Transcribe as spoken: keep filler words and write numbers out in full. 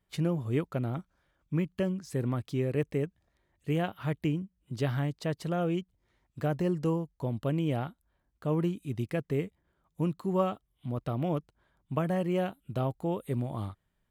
ᱩᱛᱷᱱᱟᱹᱣ ᱦᱳᱭᱳᱜ ᱠᱟᱱᱟ ᱢᱤᱫᱴᱟᱝ ᱥᱮᱨᱢᱟᱠᱤᱭᱟᱹ ᱨᱮᱛᱮᱫ ᱨᱮᱭᱟᱜ ᱦᱟᱹᱴᱤᱧ ᱡᱟᱦᱟᱸᱭ ᱪᱟᱪᱞᱟᱣᱤᱡ ᱜᱟᱫᱮᱞ ᱫᱚ ᱠᱳᱢᱯᱟᱱᱤᱭᱟᱜ ᱠᱟᱹᱣᱰᱤ ᱤᱫᱤ ᱠᱟᱛᱮ ᱩᱱᱠᱩᱣᱟᱜ ᱢᱚᱛᱟᱢᱚᱛ ᱵᱟᱰᱟᱭ ᱨᱮᱭᱟᱜ ᱫᱟᱣ ᱠᱚ ᱮᱢᱚᱜᱼᱟ ᱾